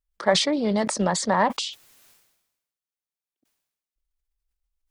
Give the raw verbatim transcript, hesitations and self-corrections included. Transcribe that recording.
Pressure units must match.